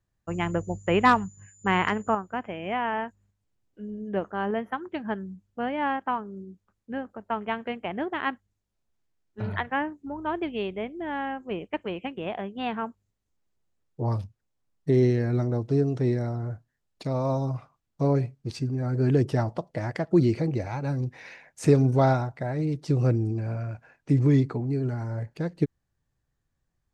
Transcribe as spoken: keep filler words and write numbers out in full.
nhận được một tỷ đồng, mà anh còn có thể ờ, ừm, được ờ, lên sóng truyền hình với ờ, toàn nước toàn dân trên cả nước đó anh. Ừm, À, anh có muốn nói điều gì đến ờ, vị các vị khán giả ở nhà không? wow. Thì lần đầu tiên thì à, cho tôi thì xin à, gửi lời chào tất cả các quý vị khán giả đang xem qua cái truyền hình à, ti vi cũng như là các